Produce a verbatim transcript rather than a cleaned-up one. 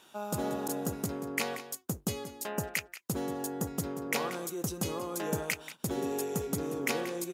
Wanna get to know ya, baby, really